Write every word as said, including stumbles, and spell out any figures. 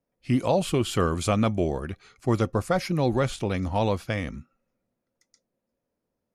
He also serves on the board for the Professional Wrestling Hall of Fame.